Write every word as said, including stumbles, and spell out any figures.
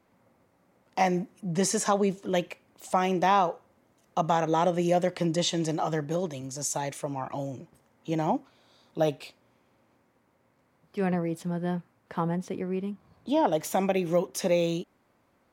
And this is how we like find out about a lot of the other conditions in other buildings aside from our own, you know? Like... Do you want to read some of the comments that you're reading? Yeah, like somebody wrote today,